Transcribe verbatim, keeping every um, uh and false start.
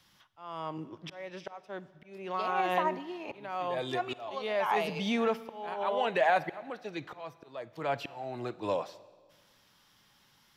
Um, Drea just dropped her beauty line. Yes, I did. You know, tell me more. Yes, it's beautiful. I, I wanted to ask you, how much does it cost to like put out your own lip gloss?